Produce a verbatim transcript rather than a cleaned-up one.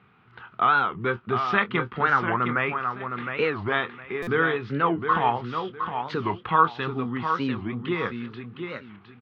Uh, the the uh, second the, point the I want to make, make is that is there that is no cost, no cost to the person who receives a gift.